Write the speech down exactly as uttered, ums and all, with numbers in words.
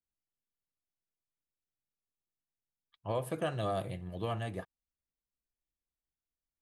هو الفكرة ان يعني الموضوع ناجح.